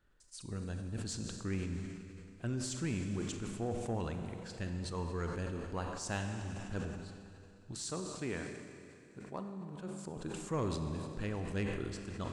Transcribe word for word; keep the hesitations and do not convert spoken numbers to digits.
were a magnificent green, and the stream which before falling extends over a bed of black sand and pebbles was so clear that one would have thought it frozen if pale vapors did not